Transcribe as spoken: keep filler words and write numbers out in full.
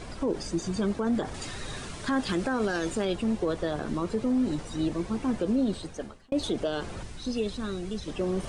后息息相关的。他谈到了在中国的毛泽东以及文化大革命是怎么开始的，世界上历史中